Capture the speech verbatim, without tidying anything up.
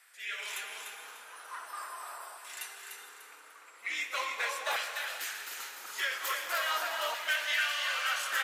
¿Y dónde estás? Llego esperando media hora hasta